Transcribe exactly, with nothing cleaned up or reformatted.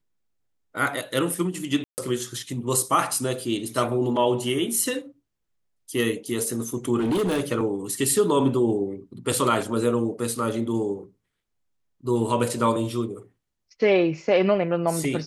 Ah, é- era um filme dividido basicamente acho que em duas partes, né? Que eles estavam numa audiência, que, é- que ia ser no futuro ali, né? Que era o. Esqueci o nome do, do personagem, mas era o personagem do, do Robert Downey júnior Sei, sei, eu não lembro o nome do